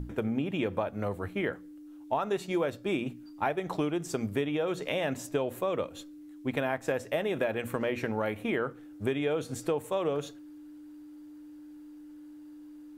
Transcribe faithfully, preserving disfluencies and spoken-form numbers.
The media button over here. On this U S B, I've included some videos and still photos. We can access any of that information right here, videos and still photos.